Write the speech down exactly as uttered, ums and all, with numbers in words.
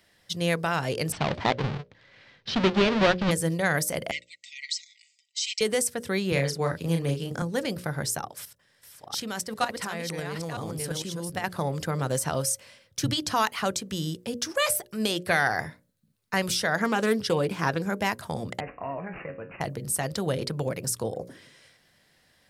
nearby in South Haddon. She began working as a nurse at Edward Carter's home. She did this for three years, working and making a living for herself. She must have got tired living alone, so she moved back home to her mother's house to be taught how to be a dressmaker. I'm sure her mother enjoyed having her back home, as all her siblings had been sent away to boarding school.